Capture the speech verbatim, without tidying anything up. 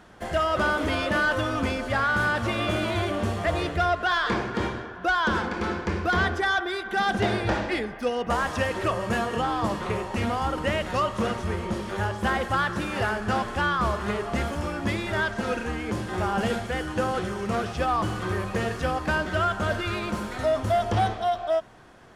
Oh bambina tu mi piaci e dico ba, ba, baciami così. Il tuo bacio è come un rock che ti morde col tuo swing, assai facile al knockout che ti fulmina sul ring, fa l'effetto di uno shock e perciò canto così. Oh oh oh oh oh.